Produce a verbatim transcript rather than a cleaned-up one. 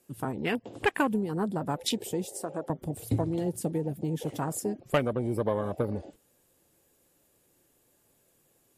Fajnie. Taka odmiana dla babci, przyjść sobie, powspominać sobie dawniejsze czasy. Fajna będzie zabawa na pewno.